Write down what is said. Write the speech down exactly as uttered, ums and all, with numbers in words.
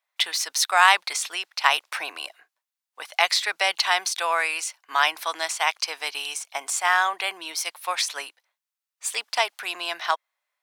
to subscribe to Sleep Tight Premium. With extra bedtime stories, mindfulness activities, and sound and music for sleep, Sleep Tight Premium helps